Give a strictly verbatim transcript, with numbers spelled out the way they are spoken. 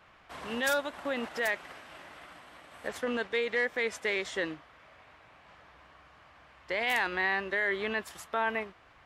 Nova Quintec. That's from the Bay D'Urfé station. Damn, man, there are units responding.